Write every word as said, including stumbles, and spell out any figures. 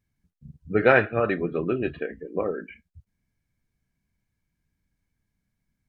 The guy thought he was a lunatic at large.